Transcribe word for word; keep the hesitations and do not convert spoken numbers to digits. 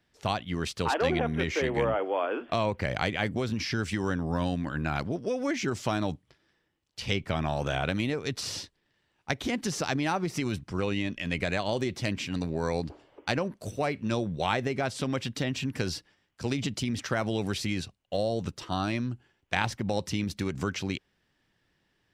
thought you were still staying in Michigan. I don't have to say where I was. Oh, okay. I, I wasn't sure if you were in Rome or not. What, what was your final take on all that? I mean, it, it's I can't decide. I mean, obviously it was brilliant, and they got all the attention in the world. I don't quite know why they got so much attention, because collegiate teams travel overseas all the time. Basketball teams do it virtually